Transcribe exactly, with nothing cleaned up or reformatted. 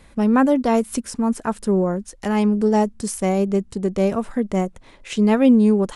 My mother died six months afterwards, and I am glad to say that to the day of her death, she never knew what